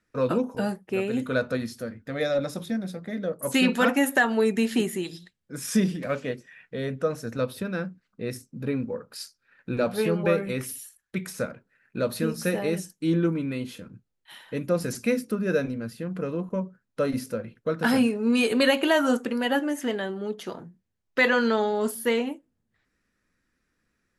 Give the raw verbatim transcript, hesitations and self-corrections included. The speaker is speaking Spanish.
O- produjo ok. la película Toy Story? Te voy a dar las opciones, ¿ok? La Sí, opción porque A, está muy difícil. sí, ok. Eh, Entonces, la opción A es DreamWorks. La opción B es DreamWorks, Pixar. La opción C Pixar. es Illumination. Entonces, ¿qué estudio de animación produjo Toy Story? ¿Cuál te Ay, suena? mi- mira que las dos primeras me suenan mucho, pero no sé.